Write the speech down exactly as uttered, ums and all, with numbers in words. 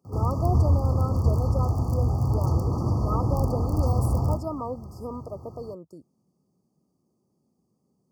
नागाजनानां जनजातीयनृत्यानि नागाजनीयसहजमौग्ध्यं प्रकटयन्ति।